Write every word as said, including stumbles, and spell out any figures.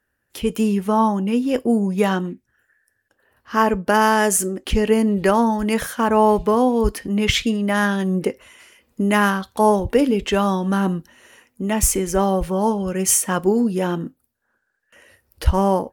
که دیوانه اویم. هر بزم که رندان خرابات نشینند، نه قابل جامم نه سزاوار سبویم. تا